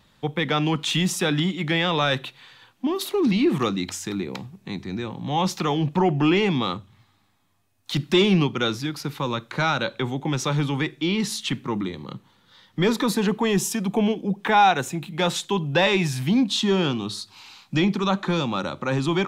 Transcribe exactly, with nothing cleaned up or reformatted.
Vou pegar notícia ali e ganhar like. Mostra o livro ali que você leu, entendeu? Mostra um problema que tem no Brasil que você fala, cara, eu vou começar a resolver este problema. Mesmo que eu seja conhecido como o cara assim, que gastou dez, vinte anos dentro da Câmara para resolver